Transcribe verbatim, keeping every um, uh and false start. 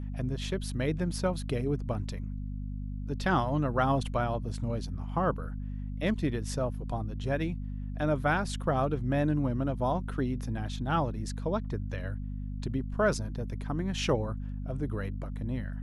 and the ships made themselves gay with bunting. The town, aroused by all this noise in the harbor, emptied itself upon the jetty, and a vast crowd of men and women of all creeds and nationalities collected there to be present at the coming ashore of the great buccaneer.